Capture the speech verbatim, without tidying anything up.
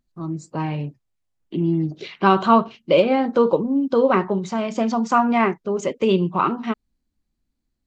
Homestay. Ừ. Rồi thôi để tôi cũng tôi và bà cùng xem, xem song song nha, tôi sẽ tìm khoảng